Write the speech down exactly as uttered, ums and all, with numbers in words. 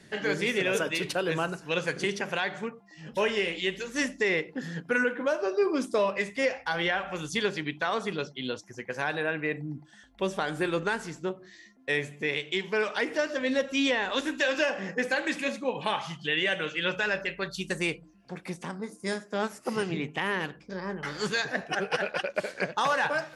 Entonces, sí, de la salchicha de, alemana. Es, bueno, salchicha, Frankfurt. Oye, y entonces, este, pero lo que más, más me gustó es que había, pues sí, los invitados y los, y los que se casaban eran bien, pues, fans de los nazis, ¿no? Este, y pero ahí estaba también la tía. O sea, te, o sea están mezclados como oh, hitlerianos. Y luego está la tía Conchita así, porque están vestidos todos como militar. Qué raro. O sea, ahora,